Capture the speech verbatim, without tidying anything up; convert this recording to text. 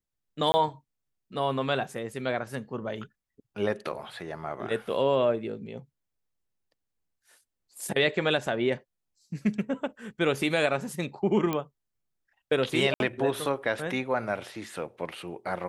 No, no, no me la sé. Si me agarras en curva ahí. Leto se llamaba. Leto, ay, Dios mío. Sabía que me la sabía. Pero sí me agarraste en curva. Pero sí, ¿quién le puso castigo a Narciso por su arrogancia?